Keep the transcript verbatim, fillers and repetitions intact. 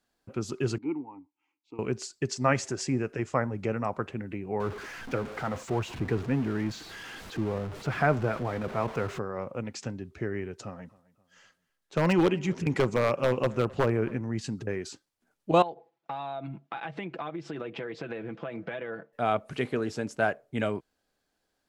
is, is a good one. So it's it's nice to see that they finally get an opportunity, or they're kind of forced because of injuries to uh, to have that lineup out there for uh, an extended period of time. Tony, what did you think of uh, of, of their play in recent days? Well, um, I think obviously, like Jerry said, they've been playing better, uh, particularly since that you know